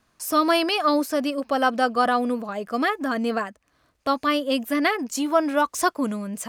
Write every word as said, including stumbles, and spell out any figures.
समयमै औषधि उपलब्ध गराउनुभएकोमा धन्यवाद। तपाईँ एकजना जीवनरक्षक हुनुहुन्छ।